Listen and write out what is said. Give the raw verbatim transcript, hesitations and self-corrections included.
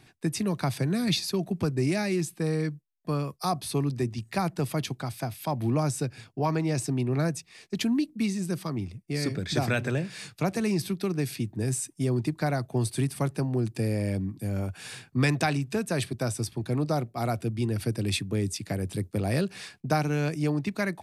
deține o cafenea și se ocupă de ea, este pă, absolut dedicată, face o cafea fabuloasă, oamenii ăia sunt minunați. Deci un mic business de familie. E, Super. Și da, fratele? Fratele e instructor de fitness, e un tip care a construit foarte multe uh, mentalități, aș putea să spun, că nu doar arată bine fetele și băieții care trec pe la el, dar uh, e un tip care